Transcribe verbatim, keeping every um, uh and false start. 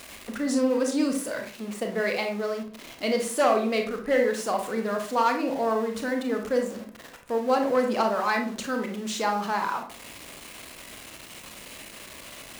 I presume it was you, sir, he said very angrily, and if so, you may prepare yourself for either a flogging or a return to your prison. For one or the other, I am determined you shall have.